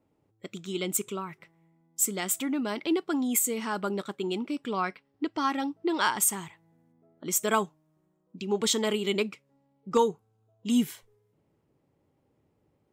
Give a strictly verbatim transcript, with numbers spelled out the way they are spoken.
Natigilan si Clark. Si Lester naman ay napangisi habang nakatingin kay Clark na parang nang-aasar. Alis na raw. Di mo ba siya naririnig? Go! Leave!